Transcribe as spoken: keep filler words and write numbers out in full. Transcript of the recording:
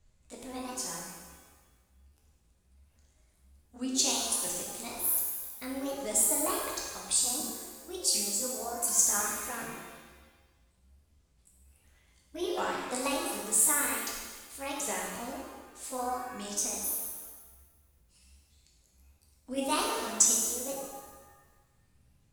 the perimeter. We change the thickness and with the select option, we choose the wall to start from. We write the length of the side, for example, four meters. We then continue with